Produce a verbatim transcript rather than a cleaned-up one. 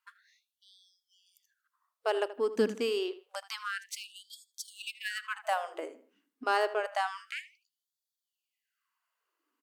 వాళ్ళ కూతురిది బుద్ధి మార్చాలని చాలా బాధపడతా ఉంటుంది. బాధపడతా ఉంటే